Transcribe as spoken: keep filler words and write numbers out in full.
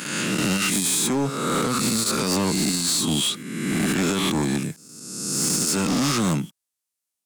Все, как сказал Иисус, приготовили. За ужином